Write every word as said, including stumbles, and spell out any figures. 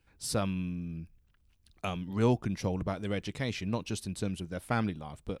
some um, real control about their education, not just in terms of their family life, but